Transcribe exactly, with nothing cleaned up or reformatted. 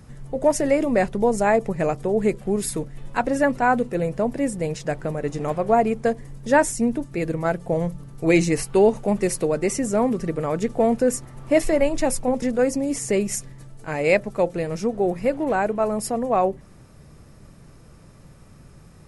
O conselheiro Humberto Bosaipo relatou o recurso apresentado pelo então presidente da Câmara de Nova Guarita, Jacinto Pedro Marcon. O ex-gestor contestou a decisão do Tribunal de Contas referente às contas de dois mil e seis. À época, o Pleno julgou regular o balanço anual,